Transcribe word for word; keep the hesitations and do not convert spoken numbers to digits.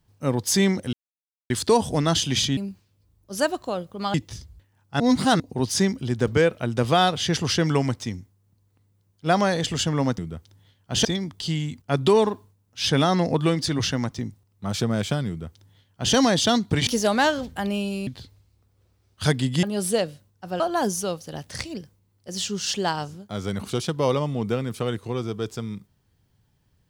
רוצים לפתוח עונה שלישית. עוזב הכל, כלומר... אנחנו רוצים לדבר על דבר שיש לו שם לא מתאים. למה יש לו שם לא מתאים, יהודה? השם, כי הדור שלנו עוד לא המציא לו שם מתאים. מה השם הישן, יהודה? השם הישן פריש... כי זה אומר, אני... חגיגי. אני עוזב, אבל לא לעזוב, זה להתחיל איזשהו שלב. אז אני חושב שבעולם המודרני אפשר לקרוא לזה בעצם